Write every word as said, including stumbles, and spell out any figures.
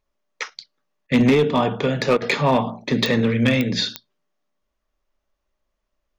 A nearby burnt-out car contained the remains.